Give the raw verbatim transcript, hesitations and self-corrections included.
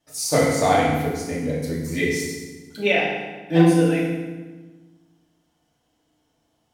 it's so exciting for Steam Deck to exist. Yeah, absolutely.